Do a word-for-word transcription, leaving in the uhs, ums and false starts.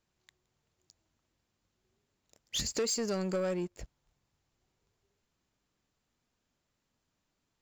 шестой сезон говорит